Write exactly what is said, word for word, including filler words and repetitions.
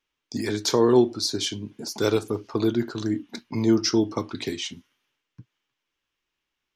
The editorial position is that of a politically neutral publication.